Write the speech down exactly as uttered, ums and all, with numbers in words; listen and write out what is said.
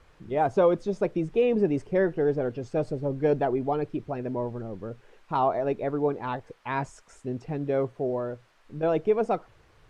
Yeah, so it's just like these games and these characters that are just so so so good that we want to keep playing them over and over. How like everyone acts, asks Nintendo for, they're like, give us a